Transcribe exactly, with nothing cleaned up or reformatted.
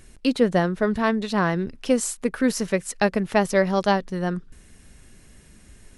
Each of them, from time to time, kissed the crucifix a confessor held out to them.